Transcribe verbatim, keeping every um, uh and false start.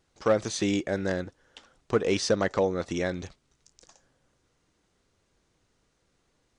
parenthesis, and then put a semicolon at the end.